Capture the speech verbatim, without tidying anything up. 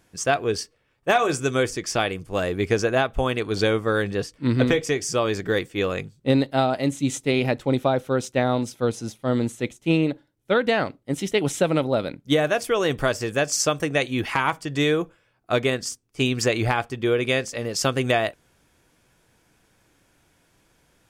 So that was that was the most exciting play because at that point it was over and just mm-hmm. a pick six is always a great feeling. And uh, N C State had twenty-five first downs versus Furman's sixteen. Third down, N C State was seven of eleven. Yeah, that's really impressive. That's something that you have to do against teams that you have to do it against, and it's something that